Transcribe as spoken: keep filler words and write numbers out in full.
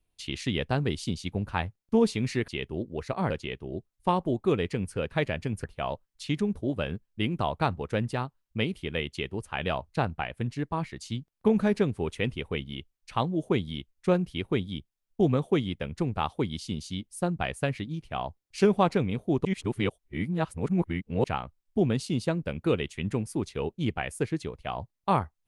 企事业单位信息公开，多形式解读五十二的解读，发布各类政策，开展政策条，其中图文、领导干部专家、媒体类解读材料占百分之八十七。公开政府全体会议、常务会议、专题会议、部门会议等重大会议信息三百三十一条，深化证明互动长、部门信箱等各类群众诉求一百四十九条。二、